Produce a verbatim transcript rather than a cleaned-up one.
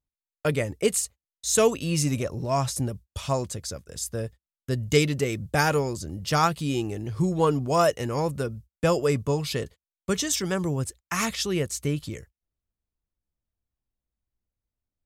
again, it's so easy to get lost in the politics of this, the the day-to-day battles and jockeying and who won what and all the Beltway bullshit. But just remember what's actually at stake here.